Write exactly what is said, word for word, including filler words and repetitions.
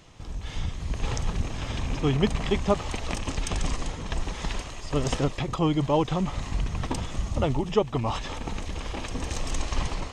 So, ich mitgekriegt habe, dass wir das Packhole gebaut haben, hat einen guten Job gemacht.